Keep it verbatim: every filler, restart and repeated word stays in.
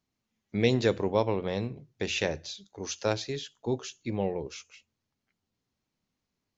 Menja probablement peixets, crustacis, cucs i mol·luscs.